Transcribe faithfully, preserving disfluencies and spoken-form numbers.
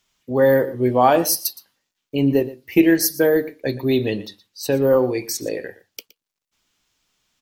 were revised in the Petersberg Agreement several weeks later.